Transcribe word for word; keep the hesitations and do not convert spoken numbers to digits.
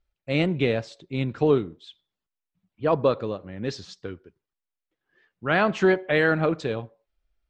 and guest includes, y'all buckle up, man. This is stupid. Round trip air and hotel,